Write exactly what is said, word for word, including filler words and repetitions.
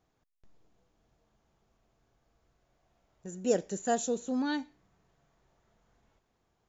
сбер ты сошел с ума